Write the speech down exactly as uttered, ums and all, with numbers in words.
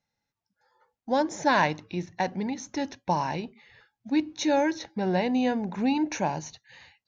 One site is administered by Whitchurch Millennium Green Trust